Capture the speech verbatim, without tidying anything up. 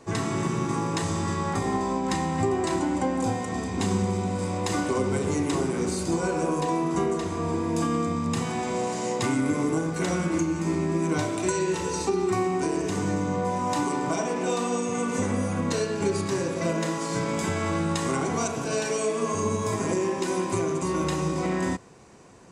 Torbellino en el suelo y una cañera que sube un bailo de tristezas, un aguacero en la casa.